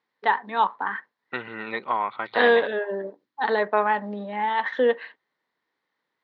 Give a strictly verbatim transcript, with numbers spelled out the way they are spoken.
อะนึกออกเปล่า? อือฮึ นึกออก เข้าใจเอเลย อ ๆ อะไรประมาณเนี้ย คือ